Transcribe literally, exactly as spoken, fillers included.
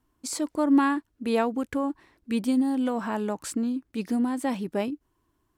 बिश्वकर्मा बेयावबोथ' बिदिनो लहा लक्सनि बिगोमा जाहैबाय।